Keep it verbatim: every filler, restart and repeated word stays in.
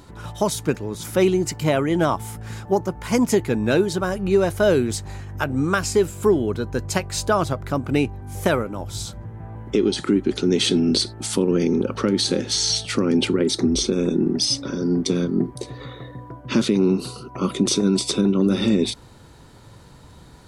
hospitals failing to care enough, what the Pentagon knows about U F Os, and massive fraud at the tech startup company Theranos. It was a group of clinicians following a process, trying to raise concerns and um, having our concerns turned on their head.